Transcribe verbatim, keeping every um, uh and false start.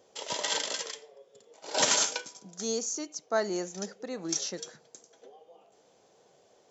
десять полезных привычек